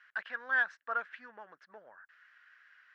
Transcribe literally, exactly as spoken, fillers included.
I can last but a few moments more.